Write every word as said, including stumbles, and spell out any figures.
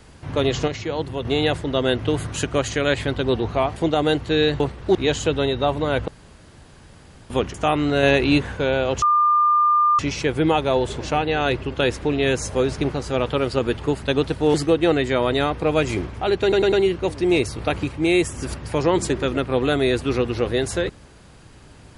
Konieczności odwodnienia fundamentów przy kościele Świętego Ducha. Fundamenty jeszcze do niedawna jako w wodzie. Stan ich oczywiście wymagał usłyszania i tutaj wspólnie z Wojewódzkim Konserwatorem Zabytków tego typu uzgodnione działania prowadzimy. Ale to nie, nie, nie tylko w tym miejscu. Takich miejsc tworzących pewne problemy jest dużo, dużo więcej.